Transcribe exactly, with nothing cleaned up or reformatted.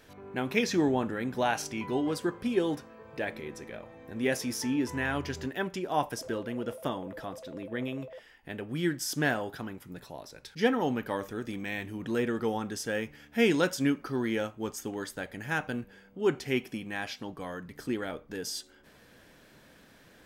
Now, in case you were wondering, Glass-Steagall was repealed decades ago, and the S E C is now just an empty office building with a phone constantly ringing and a weird smell coming from the closet. General MacArthur, the man who would later go on to say, "Hey, let's nuke Korea, what's the worst that can happen?" would take the National Guard to clear out this